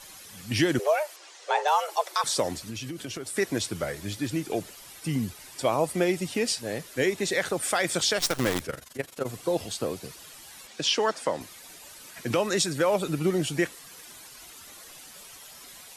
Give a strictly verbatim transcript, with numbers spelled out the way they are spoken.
jeu de bois, maar dan op afstand. Dus je doet een soort fitness erbij. Dus het is niet op tien, twaalf metertjes. Nee, nee het is echt op vijftig, zestig meter. Je hebt het over kogelstoten. Een soort van. En dan is het wel de bedoeling zo dicht